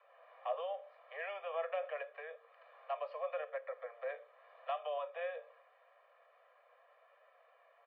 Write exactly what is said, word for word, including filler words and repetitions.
அதுவும் எழுபது வருடம் கழித்து நம்ம சுதந்திரம் பெற்ற பின்பு நம்ம வந்து